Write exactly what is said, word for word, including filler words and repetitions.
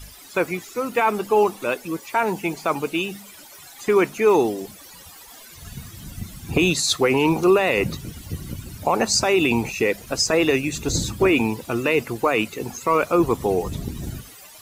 So if you threw down the gauntlet, you were challenging somebody to a duel. He's swinging the lead. On a sailing ship, a sailor used to swing a lead weight and throw it overboard.